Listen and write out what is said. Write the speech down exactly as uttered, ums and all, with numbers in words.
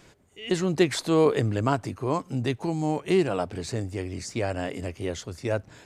Es un texto emblemático de cómo era la presencia cristiana en aquella sociedad